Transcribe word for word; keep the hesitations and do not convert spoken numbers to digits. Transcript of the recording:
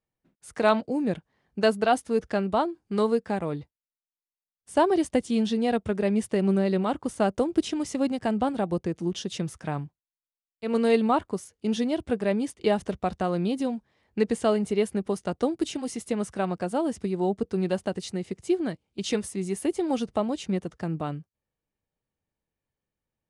Скрам умер, да здравствует канбан, новый король. Саммари статьи инженера-программиста Эммануэля Маркуса о том, почему сегодня канбан работает лучше, чем скрам. Эммануэль Маркус, инженер-программист и автор портала Medium, написал интересный пост о том, почему система скрам оказалась по его опыту недостаточно эффективна и чем в связи с этим может помочь метод канбан.